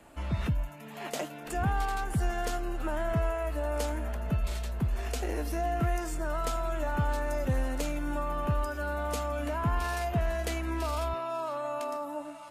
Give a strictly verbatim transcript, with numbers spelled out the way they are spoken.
It doesn't matter if there is no light anymore, no light anymore.